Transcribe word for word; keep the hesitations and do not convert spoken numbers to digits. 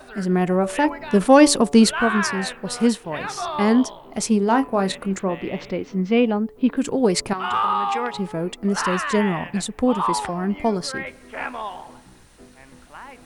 As a matter of fact, the voice of these provinces was his voice, and, as he likewise controlled the estates in Zeeland, he could always count on a majority vote in the States General in support of his foreign policy.